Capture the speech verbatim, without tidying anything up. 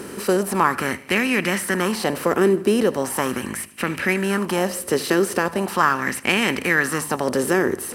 Foods Market. They're your destination for unbeatable savings, from premium gifts to show-stopping flowers and irresistible desserts.